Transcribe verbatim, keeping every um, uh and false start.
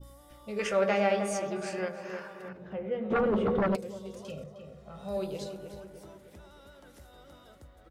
那个时候大家一起就是嗯很认真的去做那个事情，然后也是